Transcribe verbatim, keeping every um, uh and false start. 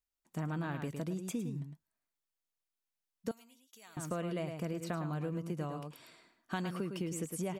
där man arbetade i team. Dominique är ansvarig läkare i traumarummet idag. Han är sjukhusets hjärta